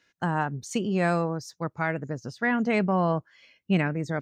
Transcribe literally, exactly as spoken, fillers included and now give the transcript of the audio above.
um, C E Os were part of the Business Roundtable. You know, these are